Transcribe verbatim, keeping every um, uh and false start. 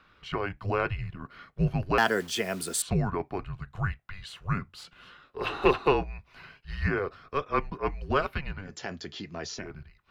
giant gladiator, while the latter jams a sword up under the great beast's ribs. Um, yeah, I I'm, I'm laughing in an attempt to keep my sanity.